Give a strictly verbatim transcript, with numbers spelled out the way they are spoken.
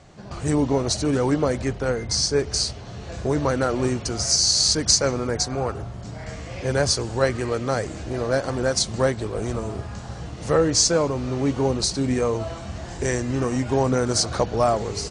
He would go in the studio. We might get there at six. We might not leave till six, seven the next morning, and that's a regular night. You know, that I mean, that's regular. You know, very seldom do we go in the studio, and you know, you go in there and it's a couple hours.